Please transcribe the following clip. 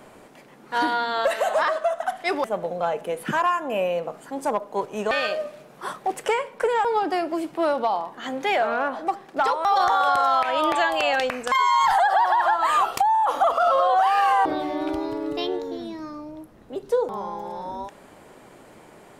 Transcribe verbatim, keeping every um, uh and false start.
아, 그래서 뭔가 이렇게 사랑에 막 상처받고 이거 네. 어떻게? 그냥 걸 대고 싶어요 막. 안 돼요. 아, 막 조금 아, 인정해요 인정. 음, 땡큐. Me too. 어.